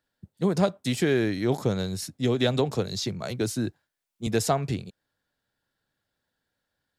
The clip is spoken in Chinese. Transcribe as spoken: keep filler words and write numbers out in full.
因为它的确有可能是有两种可能性嘛，一个是你的商品